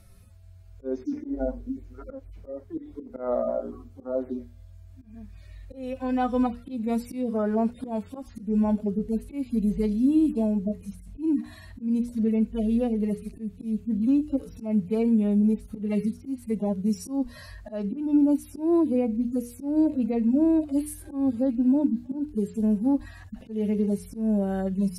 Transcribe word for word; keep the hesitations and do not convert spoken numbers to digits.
Et on a remarqué bien sûr l'entrée en force des membres de P C chez les alliés, dont Baptiste Tine, ministre de l'Intérieur et de la Sécurité publique, Ousmane Diagne, ministre de la Justice et garde des Sceaux, euh, dénomination, réhabilitation également. Est-ce un règlement du compte selon vous, après les révélations euh, bien sûr